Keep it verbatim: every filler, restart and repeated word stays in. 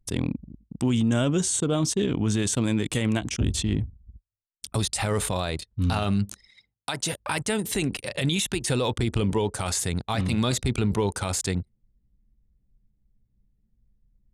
thing. Were you nervous about it? Or was it something that came naturally to you? I was terrified. Mm. Um, I, ju- I don't think, and you speak to a lot of people in broadcasting, I mm. think most people in broadcasting